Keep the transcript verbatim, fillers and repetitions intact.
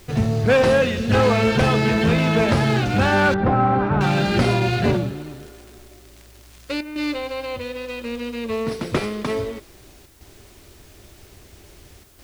Hey, you know I love you, baby. That's why I'm your fool.